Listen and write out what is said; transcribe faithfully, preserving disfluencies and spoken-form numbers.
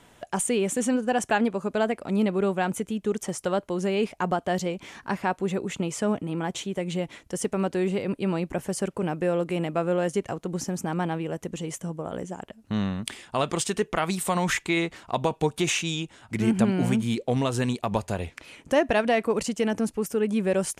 Asi, jestli jsem to teda správně pochopila, tak oni nebudou v rámci té tour cestovat, pouze jejich abataři a chápu, že už nejsou nejmladší, takže to si pamatuju, že i, i moji profesorku na biologii nebavilo jezdit autobusem s náma na výlety, protože jí z toho bolely záda. Hmm, ale prostě ty praví fanoušky ABBA potěší, kdy mm-hmm. tam uvidí omlazený avatary. To je pravda, jako určitě na tom spoustu lidí vyrostlo